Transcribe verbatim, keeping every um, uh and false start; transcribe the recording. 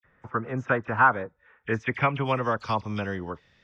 from insight to habit is to come to one of our complimentary workshops.